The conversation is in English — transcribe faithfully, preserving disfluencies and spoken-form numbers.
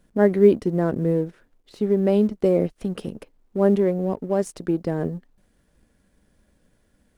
Marguerite did not move. She remained there thinking, wondering what was to be done.